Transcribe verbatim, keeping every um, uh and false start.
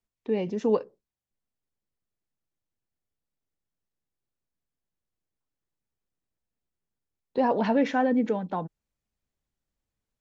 对，就是我，对啊，我还会刷的那种倒